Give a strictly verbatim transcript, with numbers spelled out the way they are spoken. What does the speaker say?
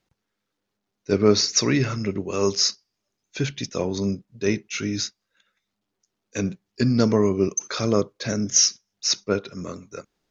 There were three hundred wells, fifty thousand date trees, and innumerable colored tents spread among them.